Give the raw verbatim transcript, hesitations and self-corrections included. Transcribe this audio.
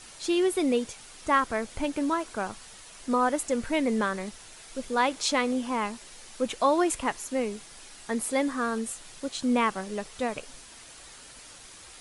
She was a neat, dapper, pink and white girl, modest and prim in manner, with light shiny hair, which always kept smooth, and slim hands, which never looked dirty.